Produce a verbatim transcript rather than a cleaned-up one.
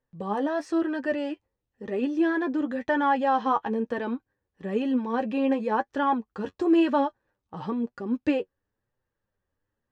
बालासोर्-नगरे रैल्यानदुर्घटनायाः अनन्तरं रैल्मार्गेण यात्रां कर्तुमेव अहं कम्पे।